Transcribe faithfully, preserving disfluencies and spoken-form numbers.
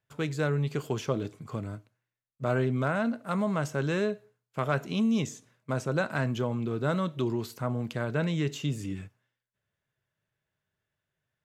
بگذرونی که خوشحالت میکنن. برای من اما مسئله فقط این نیست، مسئله انجام دادن و درست تموم کردن یه چیزیه.